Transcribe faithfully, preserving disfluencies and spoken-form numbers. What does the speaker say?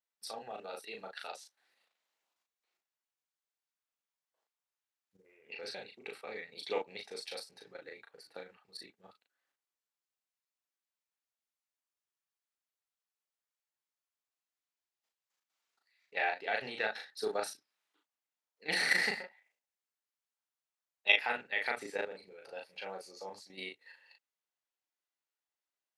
Song waren, war es eh immer krass. Ich weiß gar nicht, gute Frage. Ich glaube nicht, dass Justin Timberlake heutzutage noch Musik macht. Ja, die alten Lieder, sowas. er kann, er kann sich selber nicht mehr übertreffen. Schau mal, so Songs wie